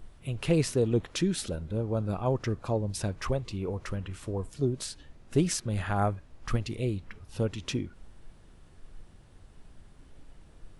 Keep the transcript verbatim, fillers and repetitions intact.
In case they look too slender when the outer columns have twenty or twenty-four flutes, these may have twenty-eight or thirty-two.